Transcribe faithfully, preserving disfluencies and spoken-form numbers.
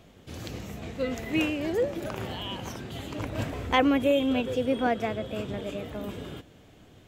और मुझे मिर्ची भी बहुत ज़्यादा तेज लग रही है तो